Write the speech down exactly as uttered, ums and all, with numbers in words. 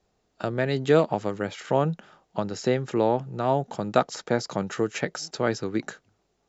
a manager of a restaurant on the same floor now conducts pest control checks twice a week